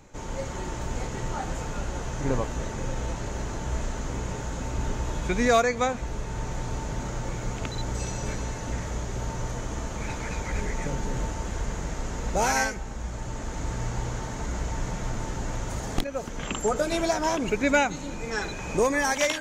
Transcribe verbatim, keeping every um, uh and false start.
इकडे बघ श्रुति और एक बार बाय। फोटो नहीं मिला मैम। श्रुति मैम दो मिनट आगे